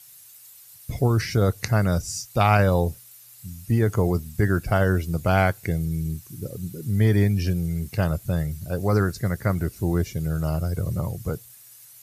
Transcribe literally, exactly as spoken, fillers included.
Porsche kind of style vehicle with bigger tires in the back and mid-engine kind of thing. Whether it's going to come to fruition or not, I don't know. But